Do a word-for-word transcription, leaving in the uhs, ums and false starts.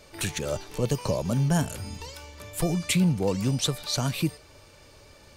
literature for the common man. fourteen volumes of Sahitya